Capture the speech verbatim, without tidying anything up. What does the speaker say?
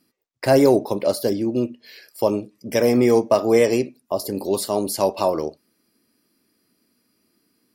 Caio kommt aus der Jugend von Grêmio Barueri aus dem Großraum São Paulo.